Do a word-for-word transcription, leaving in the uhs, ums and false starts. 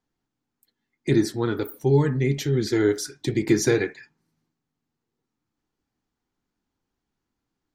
It is one of the four nature reserves to be gazetted.